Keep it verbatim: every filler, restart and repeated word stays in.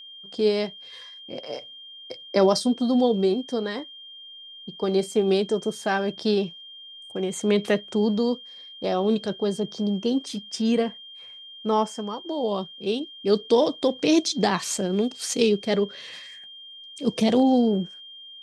Porque é é é o assunto do momento, né, e conhecimento tu sabe que conhecimento é tudo, é a única coisa que ninguém te tira. Nossa, é uma boa, hein. Eu tô tô perdidaça, não sei, eu quero eu quero